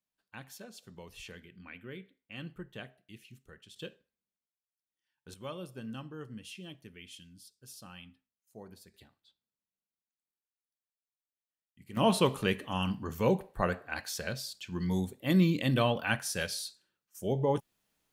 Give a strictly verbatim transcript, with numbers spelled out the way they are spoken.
access for both ShareGate Migrate and Protect if you've purchased it, as well as the number of machine activations assigned for this account. You can also click on Revoke Product Access to remove any and all access for both